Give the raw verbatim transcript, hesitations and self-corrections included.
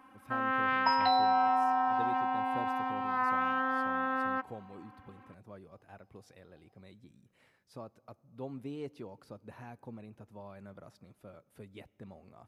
fem teorier som funnits. Och det var typ den första teorin som, som, som kom och ut på internet var ju att R plus L är lika med J. Så att, att de vet ju också att det här kommer inte att vara en överraskning för, för jättemånga.